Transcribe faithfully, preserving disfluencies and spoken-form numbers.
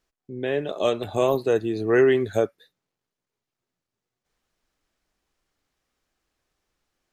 Man on horse that is rearing up.